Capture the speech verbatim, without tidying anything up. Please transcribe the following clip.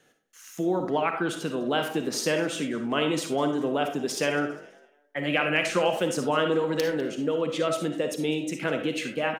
four blockers to the left of the center, so you're minus one to the left of the center. And they got an extra offensive lineman over there, and there's no adjustment that's made to kind of get your gap